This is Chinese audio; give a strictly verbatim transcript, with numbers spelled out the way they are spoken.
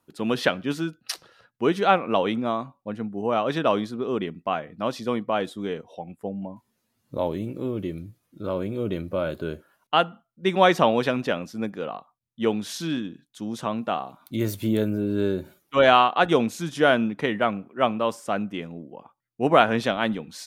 怎么想就是不会去按老鹰啊，完全不会啊。而且老鹰是不是二连败？然后其中一败输给黄蜂吗？老鹰二连，老鹰二连败，对啊。另外一场我想讲的是那个啦，勇士主场打 E S P N 是不是？对啊，啊勇士居然可以让让到 三点五 啊！我本来很想按勇士，